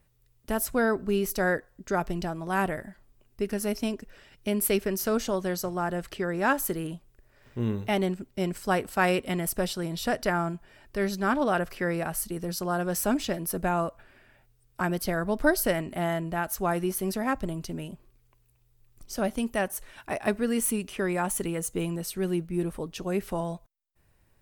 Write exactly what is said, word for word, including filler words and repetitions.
that's where we start dropping down the ladder. Because I think in safe and social, there's a lot of curiosity. Mm. And in, in flight, fight, and especially in shutdown, there's not a lot of curiosity. There's a lot of assumptions about I'm a terrible person and that's why these things are happening to me. So I think that's, I, I really see curiosity as being this really beautiful, joyful